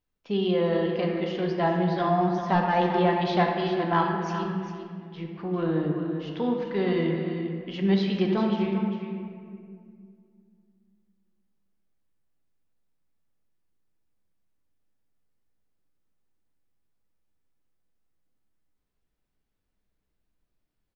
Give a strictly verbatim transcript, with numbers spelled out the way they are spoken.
C'est euh, quelque chose d'amusant, ça m'a aidé à m'échapper de ma routine. Du coup, euh, je trouve que je me suis détendue.